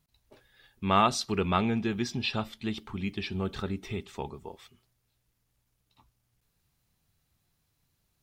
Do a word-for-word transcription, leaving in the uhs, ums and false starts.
Maas wurde mangelnde wissenschaftlich-politische Neutralität vorgeworfen.